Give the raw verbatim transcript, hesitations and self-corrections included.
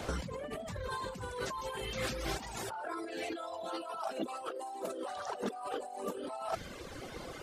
I don't really know a lot about love, love, love, love, love.